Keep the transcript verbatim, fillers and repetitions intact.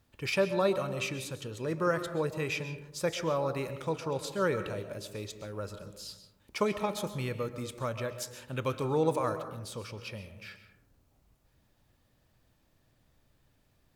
to shed light on issues such as labor exploitation, sexuality, and cultural stereotype as faced by residents. Choi talks with me about these projects and about the role of art in social change.